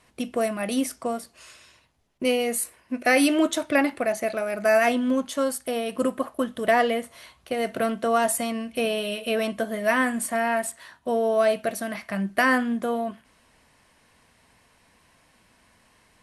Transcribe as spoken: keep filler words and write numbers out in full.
tipo de mariscos. Es, hay muchos planes por hacer, la verdad. Hay muchos eh, grupos culturales que de pronto hacen eh, eventos de danzas o hay personas cantando.